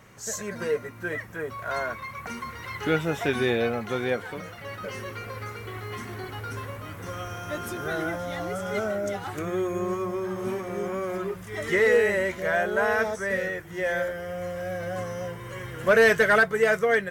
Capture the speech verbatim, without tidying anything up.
Sì, baby, do it, do it. Ah. Cosa stai dire? Non το διεύθω. Και καλά παιδιά. Μωρέ, τα καλά παιδιά εδώ είναι.